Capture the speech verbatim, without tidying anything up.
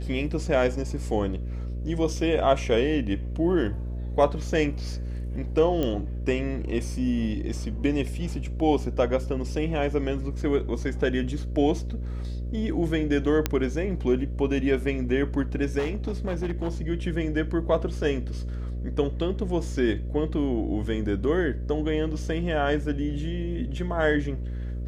quinhentos reais nesse fone e você acha ele por quatrocentos. Então tem esse, esse benefício de, pô, você está gastando cem reais a menos do que você estaria disposto, e o vendedor, por exemplo, ele poderia vender por trezentos, mas ele conseguiu te vender por quatrocentos. Então tanto você quanto o vendedor estão ganhando cem reais ali de, de margem,